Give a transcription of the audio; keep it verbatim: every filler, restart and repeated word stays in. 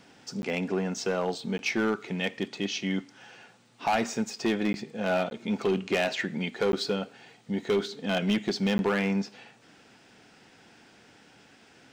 ganglion cells, mature connective tissue. High sensitivity uh, include gastric mucosa, mucous, uh, mucous membranes,